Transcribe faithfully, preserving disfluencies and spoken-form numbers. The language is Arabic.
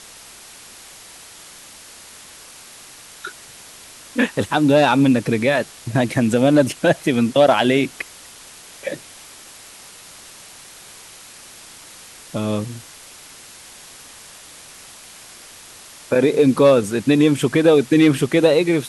الحمد لله يا عم انك رجعت. كان زماننا دلوقتي بندور عليك. اه. فريق انقاذ، اتنين يمشوا كده واتنين يمشوا كده، اجري